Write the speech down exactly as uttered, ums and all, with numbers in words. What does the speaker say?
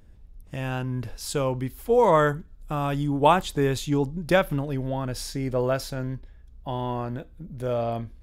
And so before uh, you watch this, you'll definitely want to see the lesson on the